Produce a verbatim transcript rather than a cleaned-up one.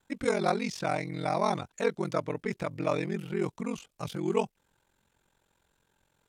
municipio de La Lisa, en La Habana, el cuentapropista Vladimir Ríos Cruz aseguró